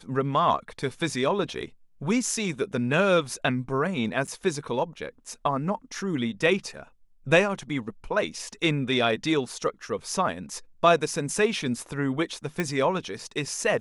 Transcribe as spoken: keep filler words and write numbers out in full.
remark to physiology, we see that the nerves and brain as physical objects are not truly data. They are to be replaced in the ideal structure of science by the sensations through which the physiologist is said